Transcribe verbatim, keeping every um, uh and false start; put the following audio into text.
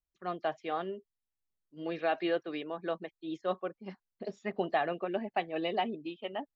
confrontación. Muy rápido tuvimos los mestizos porque se juntaron con los españoles, las indígenas,